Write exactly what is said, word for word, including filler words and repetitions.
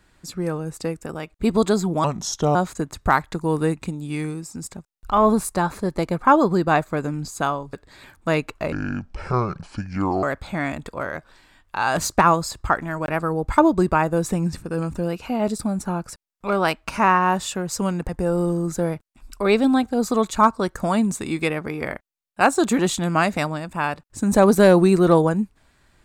It's realistic that like people just want stuff that's practical they can use and stuff. All the stuff that they could probably buy for themselves, like a, a parent figure or a parent or a spouse, partner, whatever, will probably buy those things for them if they're like, hey, I just want socks, or like cash or someone to pay bills, or or even like those little chocolate coins that you get every year. That's a tradition in my family I've had since I was a wee little one.